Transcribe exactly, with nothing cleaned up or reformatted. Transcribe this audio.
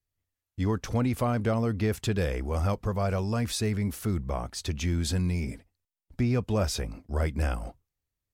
Your twenty-five dollars gift today will help provide a life-saving food box to Jews in need. Be a blessing right now.